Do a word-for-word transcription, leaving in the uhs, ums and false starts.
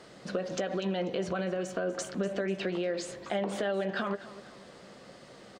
With Deb Leanman is one of those folks with thirty-three years. And so in conversation